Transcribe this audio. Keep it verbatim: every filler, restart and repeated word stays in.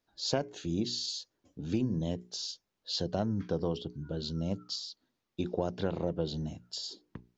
Set fills, vint néts, setanta-dos besnéts i quatre rebesnéts.